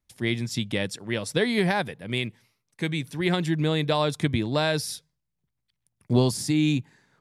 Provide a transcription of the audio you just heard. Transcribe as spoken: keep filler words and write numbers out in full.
free agency gets real. So there you have it. I mean, could be three hundred million dollars, could be less. We'll see